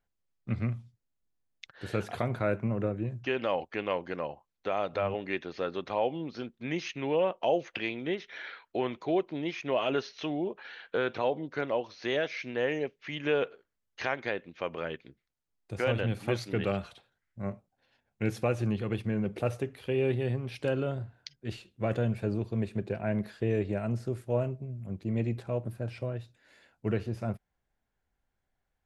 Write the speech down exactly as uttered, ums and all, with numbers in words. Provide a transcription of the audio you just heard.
Mhm. Das heißt Krankheiten oder wie? Genau, genau, genau. Da, Mhm. darum geht es. Also Tauben sind nicht nur aufdringlich und koten nicht nur alles zu. Äh, Tauben können auch sehr schnell viele Krankheiten verbreiten. Das habe ich mir Können, fast müssen nicht. gedacht. Ja. Und jetzt weiß ich nicht, ob ich mir eine Plastikkrähe hier hinstelle. Ich weiterhin versuche, mich mit der einen Krähe hier anzufreunden und die mir die Tauben verscheucht. Oder ich es einfach